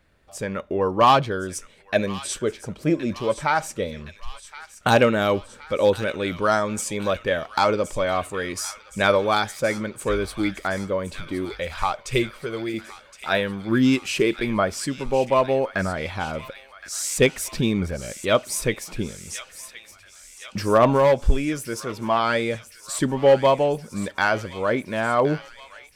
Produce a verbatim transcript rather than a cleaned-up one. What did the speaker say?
or Rodgers and then switch completely to a pass game. I don't know, but ultimately Browns seem like they're out of the playoff race. Now the last segment for this week, I'm going to do a hot take for the week. I am reshaping my Super Bowl bubble, and I have six teams in it. Yep, six teams. Drum roll, please. This is my Super Bowl bubble, and as of right now,